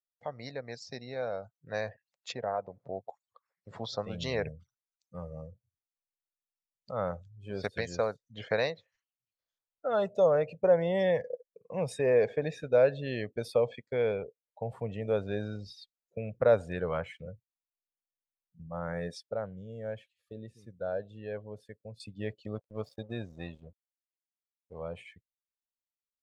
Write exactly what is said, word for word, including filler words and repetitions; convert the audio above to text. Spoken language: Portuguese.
família mesmo seria, né, tirado um pouco em função do dinheiro. Entendi. Aham. Ah, Você justo, pensa justo. diferente? Ah, então, é que pra mim, não sei, é felicidade o pessoal fica confundindo às vezes com prazer, eu acho, né. Mas pra mim, eu acho que Sim. felicidade é você conseguir aquilo que você deseja. Eu acho